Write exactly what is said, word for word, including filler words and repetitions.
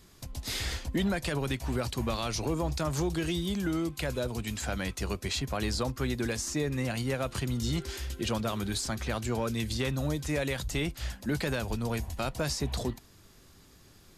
Une macabre découverte au barrage Reventin-Vaugry. Le cadavre d'une femme a été repêché par les employés de la C N R hier après-midi. Les gendarmes de Saint-Clair-du-Rhône et Vienne ont été alertés. Le cadavre n'aurait pas passé trop de temps.